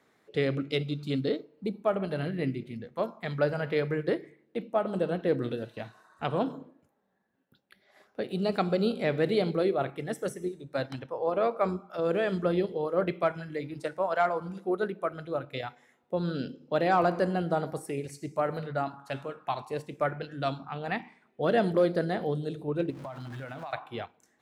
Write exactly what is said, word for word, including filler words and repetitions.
Table entity ഉണ്ട്, department ആണ് ഒരു എൻറ്റിറ്റി ഉണ്ട്. അപ്പം എംപ്ലോയീസ് ആണ് ടേബിൾ ഉണ്ട്, ഡിപ്പാർട്ട്മെൻ്റ് ആണ് ടേബിൾ ഉണ്ട് വരയ്ക്കാം. അപ്പം ഇപ്പോൾ ഇന്ന company every employee work in A specific department. ഇപ്പോൾ ഓരോ കം ഓരോ എംപ്ലോയിയും ഓരോ ഡിപ്പാർട്ട്മെൻറ്റിലേക്കും ചിലപ്പോൾ ഒരാൾ ഒന്നിൽ കൂടുതൽ ഡിപ്പാർട്ട്മെൻറ്റ് വർക്ക് ചെയ്യാം. അപ്പം ഒരാളെ തന്നെ എന്താണ് ഇപ്പോൾ സെയിൽസ് ഡിപ്പാർട്ട്മെൻറ്റ് ഇടാം, ചിലപ്പോൾ പർച്ചേസ് ഡിപ്പാർട്ട്മെൻറ്റ് ഇടാം. അങ്ങനെ ഒരു എംപ്ലോയി തന്നെ ഒന്നിൽ കൂടുതൽ ഡിപ്പാർട്ട്മെൻറ്റിൽ വേണം വർക്ക് ചെയ്യാം.